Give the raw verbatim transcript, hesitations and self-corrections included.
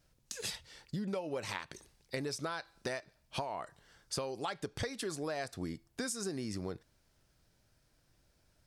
you know what happened. And it's not that hard. So like the Patriots last week, this is an easy one.